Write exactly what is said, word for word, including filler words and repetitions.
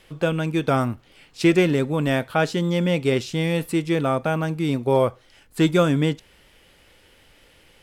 Nanggyutang, Shide Legune, Kashi Nyemege, Shenyu Siju Lada Nanggyu Ingo, Sejong Yume